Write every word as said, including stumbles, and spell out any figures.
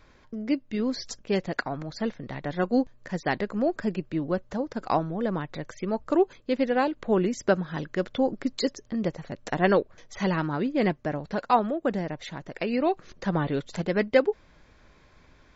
ግቢ ውስጥ የተቃውሞ ሰልፍ እንዳደረጉ ከዛ ደግሞ ከግቢው ወጥተው ተቃውሞ ለማድረግ ሲሞክሩ የፌዴራል ፖሊስ በመሃል ገብቶ ግጭት እንደተፈጠረ ነው። ሰላማዊ የነበረው ተቃውሞ ወደ ረብሻ ተቀይሮ ተማሪዎች ተደበደቡ።